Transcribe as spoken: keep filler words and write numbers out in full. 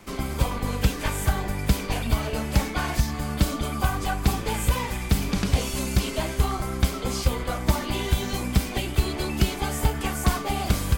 Comunicação é mole que é mais, tudo pode acontecer. Feito que gatou, o show do Apolinho, tem tudo que você quer saber.